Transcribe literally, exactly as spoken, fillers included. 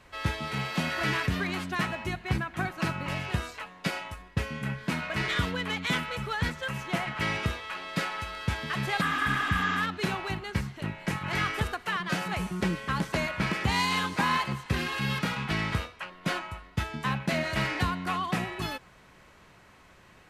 When my friends tried to dip in my personal business, but now when they ask me questions, yeah, I tell them I'll be a witness, and I'll testify and I'll say, I said, damn right it's true. I better knock on wood.